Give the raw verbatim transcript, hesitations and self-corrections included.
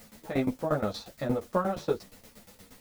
flame furnace, and the furnace is